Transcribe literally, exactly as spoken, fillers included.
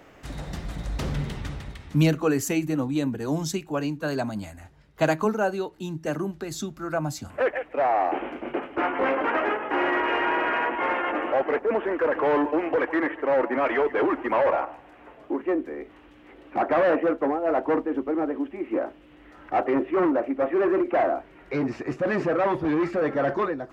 Miércoles seis de noviembre, once y cuarenta de la mañana. Caracol Radio interrumpe su programación. ¡Extra! Ofrecemos en Caracol un boletín extraordinario de última hora. Urgente. Acaba de ser tomada la Corte Suprema de Justicia. Atención, la situación es delicada. En, están encerrados periodistas de Caracol en la...